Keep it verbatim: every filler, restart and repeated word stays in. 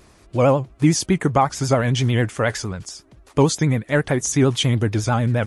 Well, these speaker boxes are engineered for excellence, boasting an airtight sealed chamber design that